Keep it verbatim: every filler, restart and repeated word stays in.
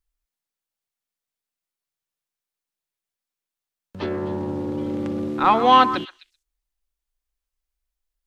I want the